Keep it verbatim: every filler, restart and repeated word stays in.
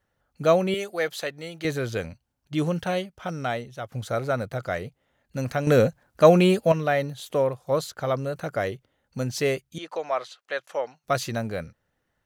गावनि वेबसाइटनि गेजेरजों दिहुनथाइ फाननाय जाफुंसार जानो थाखाय, नोंथांनो गावनि अनलाइन स्ट'र ह'स्ट खालामनो थाखाय मोनसे ई-कमार्स प्लेटफर्म बासिनांगोन।